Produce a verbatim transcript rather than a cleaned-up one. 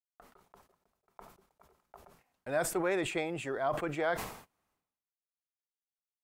And that's the way to change your output jack